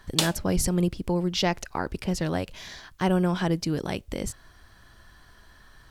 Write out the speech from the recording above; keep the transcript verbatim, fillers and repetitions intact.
And that's why so many people reject art, because they're like, I don't know how to do it like this.